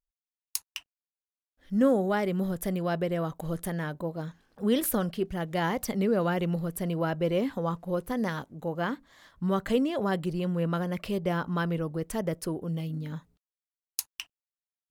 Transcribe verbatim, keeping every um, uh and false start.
Nũũ warĩ mũhotani wa mbere wa kũhotana ngoga? Wilson Kiplagat niwe warĩ mũhotani wa mbere wa kũhotana ngoga mwaka-inĩ wa ngiri ĩmwe magana kenda ma mĩrongo ĩtandatũ na inya.